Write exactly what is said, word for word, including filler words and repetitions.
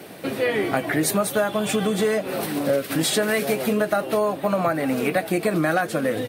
আর Christmas তো এখন শুধু যে খ্রিস্টানরাই কেক কিনবে তার তো কোনো মানে নেই, এটা কেকের মেলা চলে।